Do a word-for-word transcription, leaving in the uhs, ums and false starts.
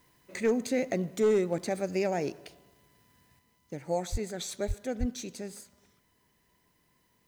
cruelty and do whatever they like. Their horses are swifter than cheetahs.